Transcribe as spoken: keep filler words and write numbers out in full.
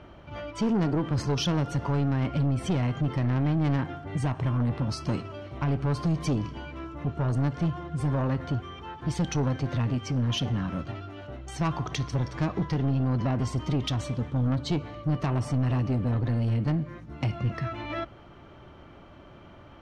Ciljna grupa slušalaca kojima je emisija Etnika namenjena zapravo ne postoji, ali postoji cilj: upoznati, zavoleti i sačuvati tradiciju našeg naroda. Svakog četvrtka u terminu od dvadeset tri časa do ponoći na talasima Radio Beograda jedan, Etnika.